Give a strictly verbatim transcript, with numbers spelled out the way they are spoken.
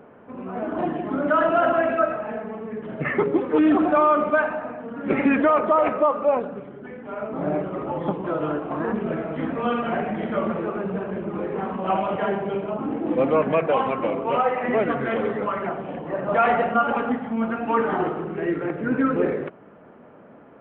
He's got time up there. Madar, madar, madar. Guys, it's not about two and forty. You do this.